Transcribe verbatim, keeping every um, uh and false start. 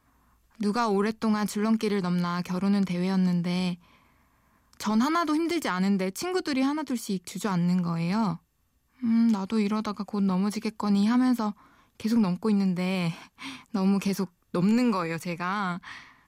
누가 오랫동안 줄넘기를 넘나 결혼은 대회였는데 전 하나도 힘들지 않은데 친구들이 하나둘씩 주저앉는 거예요. 음, 나도 이러다가 곧 넘어지겠거니 하면서 계속 넘고 있는데 너무 계속 넘는 거예요, 제가.